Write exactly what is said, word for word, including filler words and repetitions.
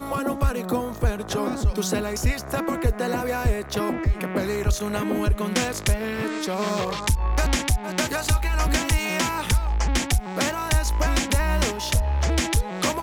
Bueno, party con Fercho. Tú se la hiciste porque te la había hecho. Qué peligroso una mujer con despecho. Yo sé que lo quería, pero después de los